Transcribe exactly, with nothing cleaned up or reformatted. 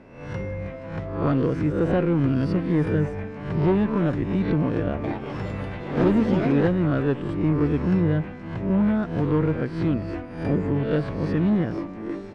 Cuando asistas a reuniones o fiestas, llega con apetito moderado. Puedes incluir, además de tus tiempos de comida, una o dos refacciones, con frutas o semillas.